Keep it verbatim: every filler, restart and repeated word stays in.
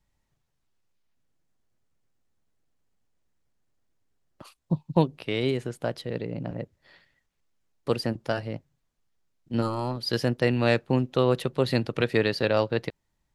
Ok, eso está chévere. Ven a ver, porcentaje. No, sesenta y nueve punto ocho por ciento prefiere ser adoptado.